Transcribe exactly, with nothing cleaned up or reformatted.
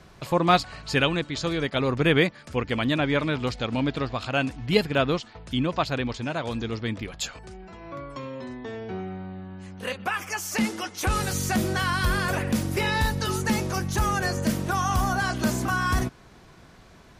De todas formas, será un episodio de calor breve porque mañana viernes los termómetros bajarán diez grados y no pasaremos en Aragón de los veintiocho. Rebajas en colchones Aznar, cientos de colchones de todas las marcas.